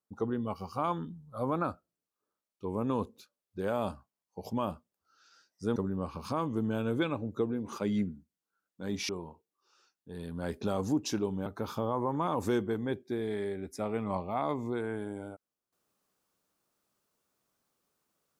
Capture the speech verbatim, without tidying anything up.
מקבלים מהחכם הבנה, תובנות, דעה, חוכמה. זה מקבלים מהחכם, ומהנביא אנחנו מקבלים חיים, מהאישו, מההתלהבות שלו, מהכך הרב אמר, ובאמת לצערנו הרב,